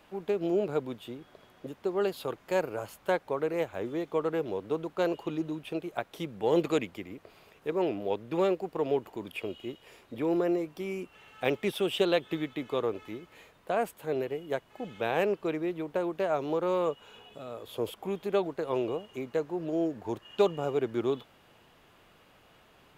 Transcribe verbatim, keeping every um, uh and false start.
गोटे मु भावुची जितेबाला सरकार रास्ता कड़े हाईवे कड़े मद दुकान खोली दौरान आखि बंद करी एवं मदुआ को प्रमोट करुँच जो मैंने कि एंटी सोशल एक्टिविटी करती ता स्थान रे याकू बैन करेंगे जोटा गोटे आमर संस्कृतिर गोटे अंग यहाँ को मु घोरतोर भाव विरोध